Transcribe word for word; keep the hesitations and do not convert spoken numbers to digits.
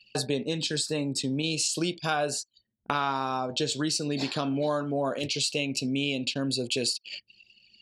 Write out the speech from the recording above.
has been interesting to me. Sleep has uh, just recently become more and more interesting to me in terms of just